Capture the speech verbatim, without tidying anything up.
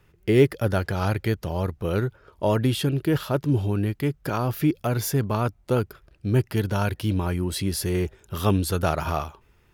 ایک اداکار کے طور پر، آڈیشن کے ختم ہونے کے کافی عرصے بعد تک میں کردار کی مایوسی سے غم زدہ رہا۔